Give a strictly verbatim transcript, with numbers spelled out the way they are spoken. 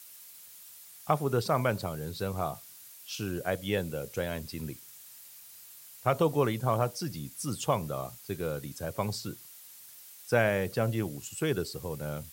阿福的上半场人生哈，是 I B M 的专案经理，他透过了一套他自己自创的、啊、这个理财方式，在将近五十岁的时候呢，